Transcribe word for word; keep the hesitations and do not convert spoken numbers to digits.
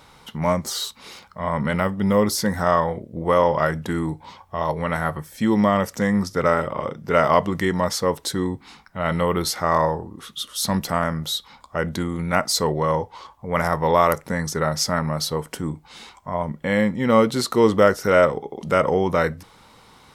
months. Um, and I've been noticing how well I do uh, when I have a few amount of things that I uh, that I obligate myself to. And I notice how sometimes I do not so well when I have a lot of things that I assign myself to. Um, and, you know, it just goes back to that that old idea